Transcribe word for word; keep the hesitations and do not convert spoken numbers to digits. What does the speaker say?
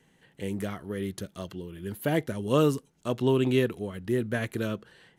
and got ready to upload it. In fact, I was uploading it, or I did back it up